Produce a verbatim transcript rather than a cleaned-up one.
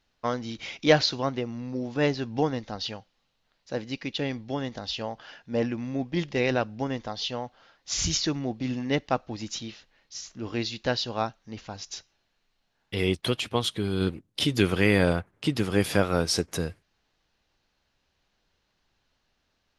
On dit, il y a souvent des mauvaises bonnes intentions. Ça veut dire que tu as une bonne intention, mais le mobile derrière la bonne intention, si ce mobile n'est pas positif, le résultat sera néfaste. Et toi, tu penses que qui devrait, euh, qui devrait faire euh, cette,